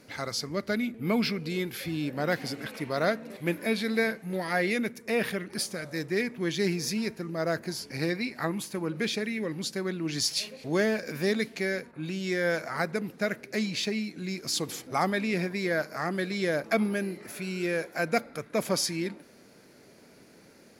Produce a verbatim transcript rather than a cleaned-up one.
الحرس الوطني موجودين في مراكز الاختبارات من أجل معاينة آخر الاستعدادات وجاهزية المراكز هذه على المستوى البشري والمستوى اللوجستي، وذلك لعدم ترك أي شيء للصدفة. العملية هذه عملية أمن في أدق التفاصيل.